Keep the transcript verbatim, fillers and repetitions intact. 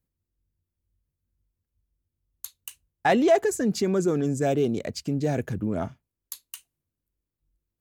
Ali ya kasance mazaunin Zaria ne a cikin jihar Kaduna.